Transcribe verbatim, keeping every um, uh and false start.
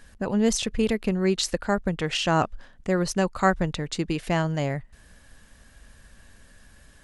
But when Mister Peterkin reached the carpenter's shop, there was no carpenter to be found there.